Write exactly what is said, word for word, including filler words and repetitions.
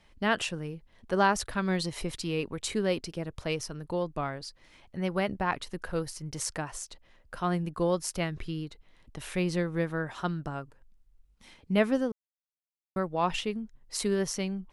Naturally, the last comers of fifty-eight were too late to get a place on the gold bars, and they went back to the coast in disgust, calling the gold stampede the Fraser River humbug. Nevertheless, they were washing, sluicing,